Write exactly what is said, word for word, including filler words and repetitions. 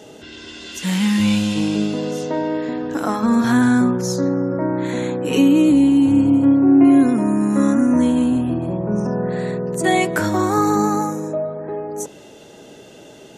There is a house in New Orleans. They call